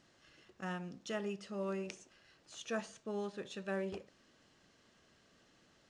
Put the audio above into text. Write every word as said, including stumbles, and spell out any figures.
um, jelly toys, stress balls, which are very